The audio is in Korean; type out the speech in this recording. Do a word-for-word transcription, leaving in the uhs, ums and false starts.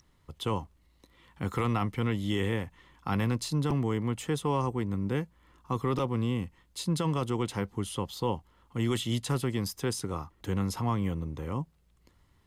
죠. 그런 남편을 이해해 아내는 친정 모임을 최소화하고 있는데 아, 그러다 보니 친정 가족을 잘 볼 수 없어 이것이 이 차적인 스트레스가 되는 상황이었는데요.